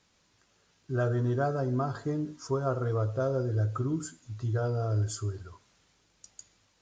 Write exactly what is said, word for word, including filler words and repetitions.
La venerada imagen fue arrebatada de la cruz y tirada al suelo.